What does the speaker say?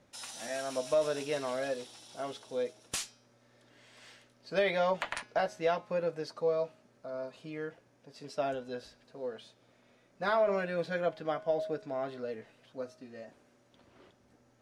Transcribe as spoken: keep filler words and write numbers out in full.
And I'm above it again already. That was quick. So there you go. That's the output of this coil uh, here. That's inside of this Taurus. Now what I'm going to do is hook it up to my pulse width modulator. So let's do that.